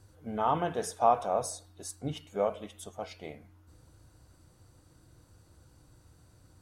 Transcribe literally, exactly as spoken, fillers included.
Name des Vaters ist nicht wörtlich zu verstehen.